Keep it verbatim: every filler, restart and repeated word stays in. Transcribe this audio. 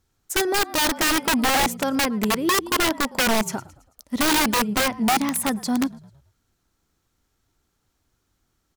म तरकारीको गुणस्तरमा धेरै कुराको कमी छ र यो देख्दा निराशाजनक